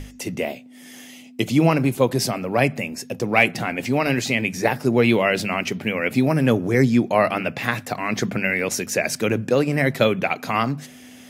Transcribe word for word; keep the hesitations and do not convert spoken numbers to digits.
today. If you want to be focused on the right things at the right time, if you want to understand exactly where you are as an entrepreneur, if you want to know where you are on the path to entrepreneurial success, go to billionaire code dot com.